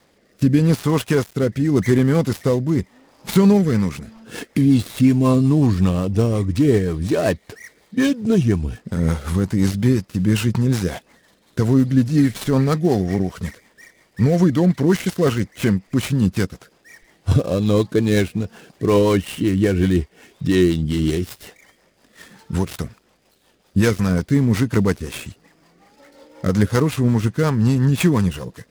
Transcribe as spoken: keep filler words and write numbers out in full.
Тебе не сошки, а стропила, переметы, столбы. Все новое нужно. Вестимо нужно, да где взять-то? Бедные мы. А, в этой избе тебе жить нельзя. Того и гляди, все на голову рухнет. Новый дом проще сложить, чем починить этот. Оно, конечно, проще, ежели деньги есть. Вот что. Я знаю, ты мужик работящий. А для хорошего мужика мне ничего не жалко.